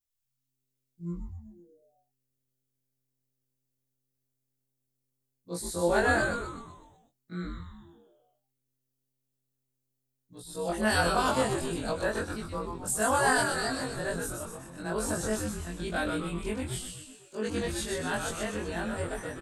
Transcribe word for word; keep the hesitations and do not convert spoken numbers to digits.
بص هو انا مم. بص هو احنا اربعه كده كتير او ثلاثه كتير برضه، بس هو انا ثلاثه الصراحه. انا بص انا شايف هنجيب على اليمين كيميتش، تقول لي كيميتش ما عادش حلو يا عم، هيبقى حلو.